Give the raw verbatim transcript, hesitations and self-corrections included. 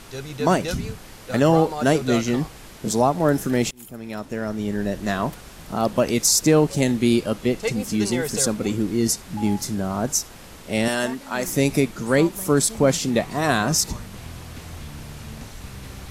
Mike, I know Night Vision, there's a lot more information coming out there on the internet now, uh, but it still can be a bit confusing for somebody who is new to Nods. And I think a great first question to ask